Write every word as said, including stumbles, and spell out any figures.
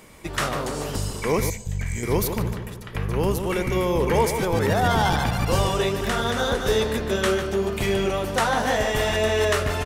रोज ये रोज कौन है? रोज बोले तो रोज फ्लेवर यार। बोरिंग खाना देख कर तू क्यों रोता है?